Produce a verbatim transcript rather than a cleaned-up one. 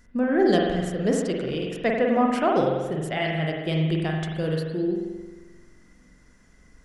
Marilla pessimistically expected more trouble since Anne had again begun to go to school.